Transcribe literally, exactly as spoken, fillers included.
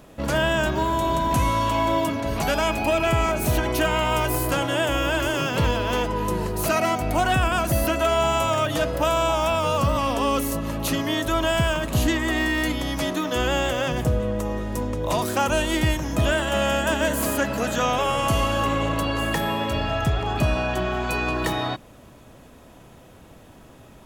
همون دلم پر از شکستنه، سرم پر از صدای پاس. کی میدونه کی میدونه آخر این قصه کجا.